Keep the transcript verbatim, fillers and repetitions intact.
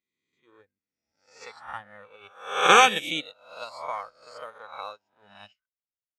six primary league. They're undefeated thus far to start their college career match.